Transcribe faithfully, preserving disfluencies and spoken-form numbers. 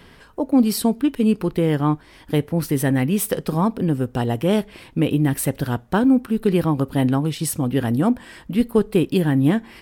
aux conditions plus plénipotentes. Réponse des analystes, Trump ne veut pas la guerre, mais il n'acceptera pas non plus que l'Iran reprenne l'enrichissement d'uranium du côté iranien,